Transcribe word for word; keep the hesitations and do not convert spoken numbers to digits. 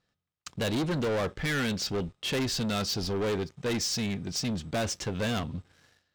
that even though our parents will chasten us as a way that they see that seems best to them,